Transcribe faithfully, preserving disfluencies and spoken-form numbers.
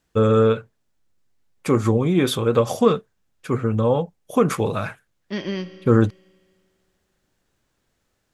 呃，就容易所谓的混，就是能混出来。嗯嗯。就是